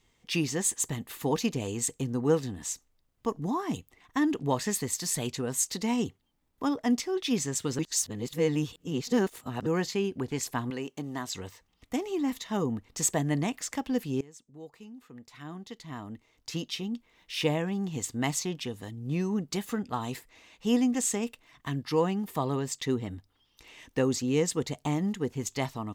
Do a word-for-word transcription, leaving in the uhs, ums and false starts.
Jesus spent forty days in the wilderness. But why? And what has this to say to us today? Well, until Jesus was east of authority with his family in Nazareth. Then he left home to spend the next couple of years walking from town to town, teaching, sharing his message of a new, different life, healing the sick and drawing followers to him. Those years were to end with his death on a